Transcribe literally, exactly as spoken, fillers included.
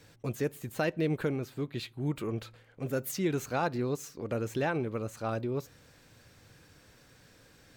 uns jetzt die Zeit nehmen können, ist wirklich gut. Und unser Ziel des Radios oder des Lernen über das Radios